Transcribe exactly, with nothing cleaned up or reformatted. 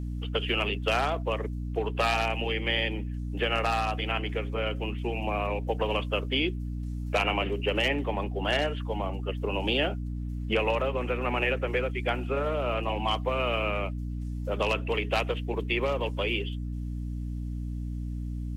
estacionalitzar, per portar moviment, generar dinàmiques de consum al poble de l'Estartit, tant amb allotjament com en comerç, com en gastronomia, i alhora doncs, és una manera també de ficar-nos en el mapa de l'actualitat esportiva del país.